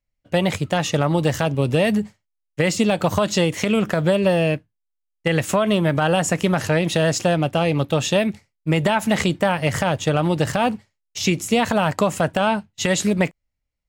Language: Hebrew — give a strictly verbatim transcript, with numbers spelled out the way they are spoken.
בנחיתה של עמוד אחד בודד, ויש לי לקוחות שהתחילו לקבל uh, טלפונים מבעלי עסקים אחרים שיש להם אתר עם אותו שם, מדף נחיתה אחד של עמוד אחד, שהצליח לעקוף אתר שיש לי